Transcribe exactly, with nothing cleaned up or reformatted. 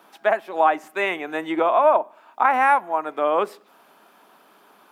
specialized thing, and then you go, oh, I have one of those.